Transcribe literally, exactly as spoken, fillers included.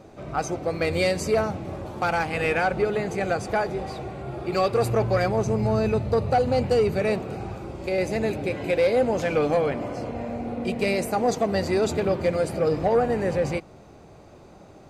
a su conveniencia para generar violencia en las calles, y nosotros proponemos un modelo totalmente diferente, que es en el que creemos en los jóvenes y que estamos convencidos que lo que nuestros jóvenes necesitan